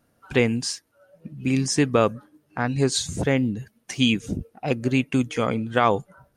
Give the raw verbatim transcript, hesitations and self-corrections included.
Prince Beelzebub and his friend Thief agree to join Rao.